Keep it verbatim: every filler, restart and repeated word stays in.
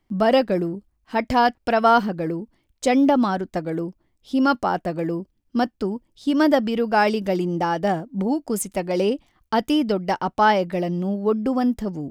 ಬರಗಳು, ಹಠಾತ್ ಪ್ರವಾಹಗಳು, ಚಂಡಮಾರುತಗಳು, ಹಿಮಪಾತಗಳು ಮತ್ತು ಹಿಮದ ಬಿರುಗಾಳಿಗಳಿಂದಾದ ಭೂಕುಸಿತಗಳೇ ಅತಿ ದೊಡ್ಡ ಅಪಾಯಗಳನ್ನು ಒಡ್ಡುವಂಥವು.